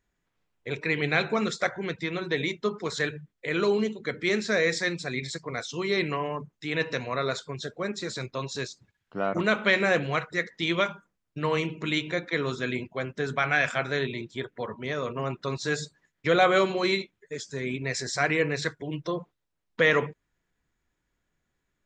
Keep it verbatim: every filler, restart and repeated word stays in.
El criminal cuando está cometiendo el delito, pues él, él lo único que piensa es en salirse con la suya y no tiene temor a las consecuencias. Entonces, Claro, una pena de muerte activa no implica que los delincuentes van a dejar de delinquir por miedo, ¿no? Entonces, yo la veo muy, este, innecesaria en ese punto, pero